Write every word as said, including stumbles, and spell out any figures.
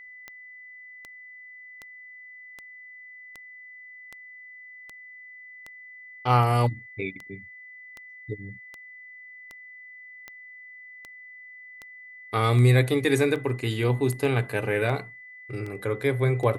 Ah, ok. Sí. Ah, mira qué interesante porque yo justo en la carrera, mm, creo que fue en cuarto